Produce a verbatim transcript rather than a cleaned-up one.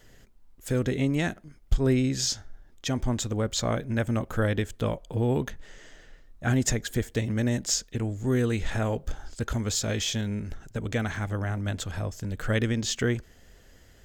filled it in yet, please jump onto the website never not creative dot org. It only takes fifteen minutes. It'll really help the conversation that we're going to have around mental health in the creative industry.